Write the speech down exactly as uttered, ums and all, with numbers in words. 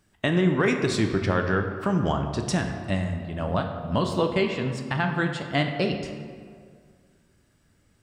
And they rate the Supercharger from one to ten. And you know what? Most locations average an eight.